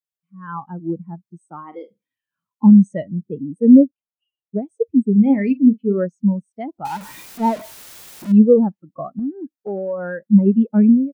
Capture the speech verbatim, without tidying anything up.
how I would have decided on certain things. And there's recipes in there, even if you're a small stepper, that you will have forgotten or maybe only a